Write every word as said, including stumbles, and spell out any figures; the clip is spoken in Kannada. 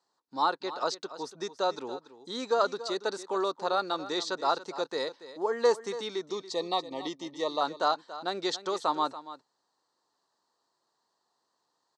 ಮಾರ್ಕೆಟ್ ಅಷ್ಟು ಕುಸ್ದಿತ್ತಾದ್ರೂ ಈಗ ಅದು ಚೇತರಿಸ್ಕೊಳ್ಳೋ ತರ ನಮ್ ದೇಶದ ಆರ್ಥಿಕತೆ ಒಳ್ಳೆ ಸ್ಥಿತಿಲಿದ್ದು ಚೆನ್ನಾಗಿ ನಡೀತಿದ್ಯಲ್ಲ ಅಂತ ನಂಗೆಷ್ಟೋ ಸಮಾಧಾನ.